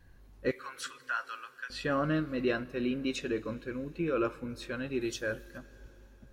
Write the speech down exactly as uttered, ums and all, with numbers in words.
È consultato all'occasione mediante l'indice dei contenuti o la funzione di ricerca.